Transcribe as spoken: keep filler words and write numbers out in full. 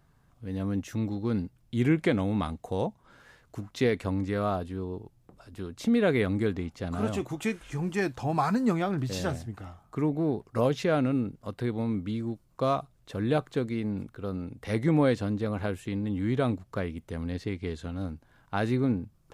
왜냐하면 중국은 잃을 게 너무 많고 국제 경제와 아주 아주 치밀하게 연결돼 있잖아요. 그렇죠. 국제 경제에 더 많은 영향을 미치지 네. 않습니까? 그리고 러시아는 어떻게 보면 미국과 전략적인 그런 대규모의 전쟁을 할 수 있는 유일한 국가이기 때문에 세계에서는 아직은